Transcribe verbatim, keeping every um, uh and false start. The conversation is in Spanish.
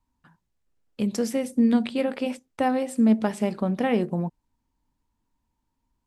Entonces, no quiero que esta vez me pase al contrario, como